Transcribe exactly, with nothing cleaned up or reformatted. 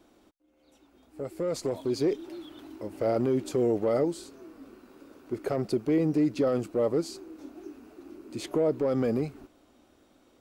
For our first loft visit of our new tour of Wales, we've come to B and D Jones Brothers, described by many